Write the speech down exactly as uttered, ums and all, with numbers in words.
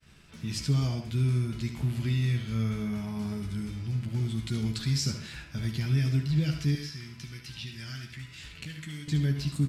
Histoire de découvrir euh, de nombreux auteurs-autrices avec un air de liberté, c'est une thématique générale, et puis quelques thématiques